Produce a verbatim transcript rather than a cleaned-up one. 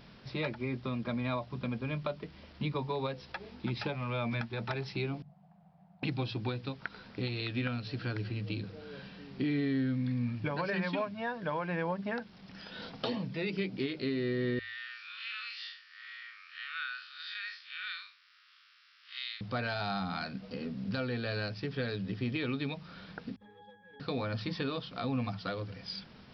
Decía que todo encaminaba justamente un empate. Niko Kovacs y Serna nuevamente aparecieron y por supuesto eh, dieron cifras definitivas. Eh, los goles de Bosnia, los goles de Bosnia. Te dije que eh, para eh, darle la, la cifra definitiva, el último, bueno, si hice dos, a uno más, hago tres.